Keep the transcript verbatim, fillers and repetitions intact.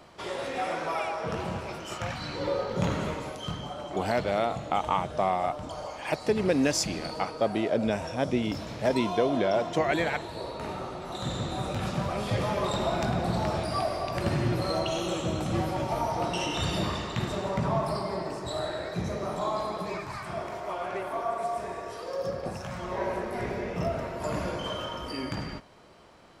وهذا أعطى حتى لمن نسي، أعطى بأن هذه هذه الدولة تعلن عن